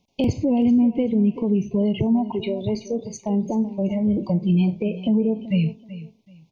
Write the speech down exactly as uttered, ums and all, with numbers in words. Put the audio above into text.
Es probablemente el único obispo de Roma cuyos restos descansan fuera del continente europeo.